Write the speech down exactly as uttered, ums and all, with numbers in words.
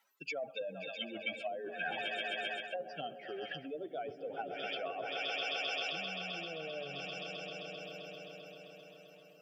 the job then that you would be fired now. That's not true, because the other guy still has the job.